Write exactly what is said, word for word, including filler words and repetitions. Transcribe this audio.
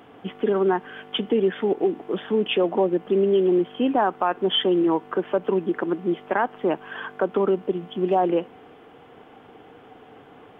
Регистрировано четыре случая угрозы применения насилия по отношению к сотрудникам администрации, которые предъявляли